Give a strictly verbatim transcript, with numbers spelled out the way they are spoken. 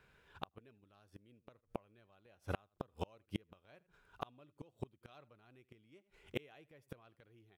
اپنے ملازمین پر پڑنے والے اثرات پر غور کیے بغیر عمل کو خودکار بنانے کے لیے اے آئی کا استعمال کر رہی ہیں۔